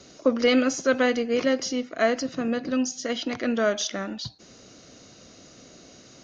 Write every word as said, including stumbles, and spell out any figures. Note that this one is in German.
Problem ist dabei die relativ alte Vermittlungstechnik in Deutschland.